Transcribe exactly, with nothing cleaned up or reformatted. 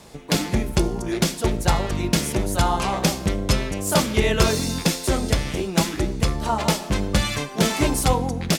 位於苦戀中找點瀟灑，深夜裏將一起暗戀的他互傾訴。